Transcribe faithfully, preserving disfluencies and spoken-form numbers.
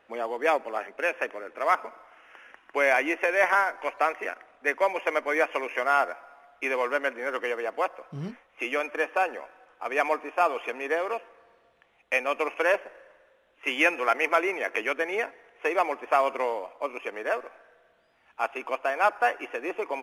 muy agobiado por las empresas y por el trabajo, pues allí se deja constancia de cómo se me podía solucionar y devolverme el dinero que yo había puesto. Uh-huh. Si yo en tres años había amortizado cien mil euros, en otros tres, siguiendo la misma línea que yo tenía, se iba a amortizar otros otros cien mil euros. Así consta en acta y se dice cómo